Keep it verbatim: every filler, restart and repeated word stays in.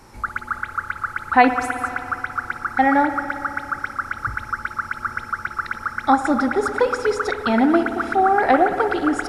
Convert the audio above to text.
Pipes? I don't know. Also, did this place used to animate before? I don't think it used to.